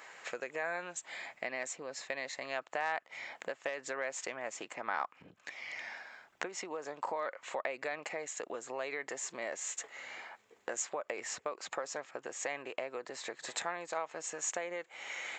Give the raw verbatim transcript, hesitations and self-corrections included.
for the guns, and as he was finishing up that, the feds arrested him as he came out. Boosie was in court for a gun case that was later dismissed. That's what a spokesperson for the San Diego District Attorney's Office has stated.